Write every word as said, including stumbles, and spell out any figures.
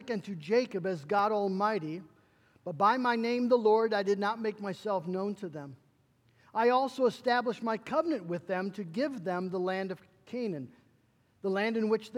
unto Jacob as God Almighty, but by my name the Lord I did not make myself known to them. I also established my covenant with them to give them the land of Canaan, the land in which